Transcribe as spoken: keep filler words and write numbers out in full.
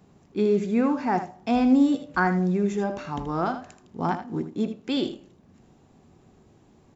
If you have any unusual power, what would it be?